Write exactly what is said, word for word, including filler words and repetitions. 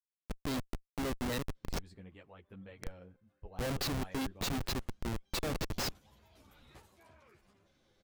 He was gonna get like the mega blast by everybody.